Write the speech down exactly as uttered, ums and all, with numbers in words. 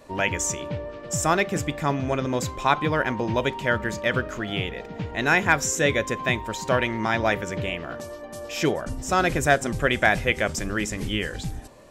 Legacy. Sonic has become one of the most popular and beloved characters ever created, and I have Sega to thank for starting my life as a gamer. Sure, Sonic has had some pretty bad hiccups in recent years,